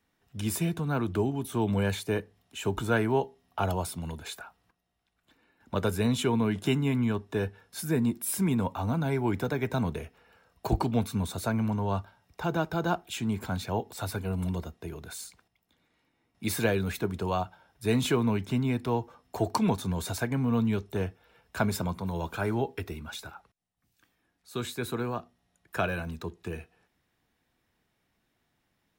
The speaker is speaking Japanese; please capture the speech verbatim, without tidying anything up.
犠牲となる動物を燃やして贖罪を表すものでした。また全焼の生贄によってすでに罪の贖いをいただけたので、穀物の捧げ物はただただ主に感謝を捧げるものだったようです。イスラエルの人々は全焼の生贄と穀物の捧げ物によって神様との和解を得ていました。そしてそれは彼らにとって